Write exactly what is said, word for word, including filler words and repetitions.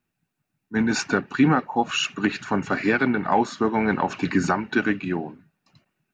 Minister Primakow spricht von verheerenden Auswirkungen auf die gesamte Region.